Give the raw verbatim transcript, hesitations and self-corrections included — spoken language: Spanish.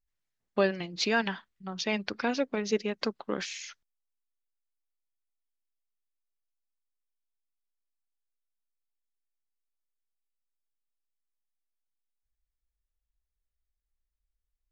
Pues menciona, no sé, en tu caso, ¿cuál sería tu crush?